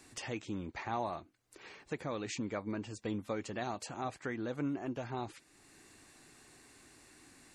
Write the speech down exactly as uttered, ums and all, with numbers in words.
taking power. The coalition government has been voted out after eleven and a half